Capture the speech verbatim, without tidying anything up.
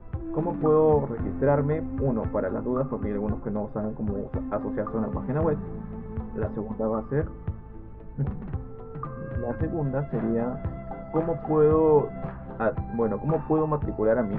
¿Cómo puedo registrarme? Uno, para las dudas, porque hay algunos que no saben cómo asociarse a una página web. La segunda va a ser la segunda sería cómo puedo a, bueno cómo puedo matricular a mi